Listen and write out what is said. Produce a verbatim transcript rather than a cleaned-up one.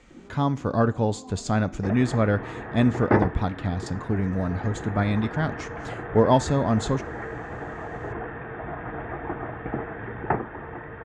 com for articles, to sign up for the newsletter, and for other podcasts, including one hosted by Andy Crouch. We're also on social